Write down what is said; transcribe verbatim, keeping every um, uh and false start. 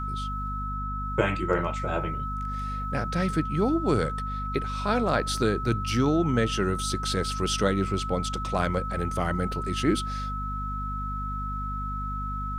Thank you very much for having me. Now, David, your work, it highlights the, the dual measure of success for Australia's response to climate and environmental issues.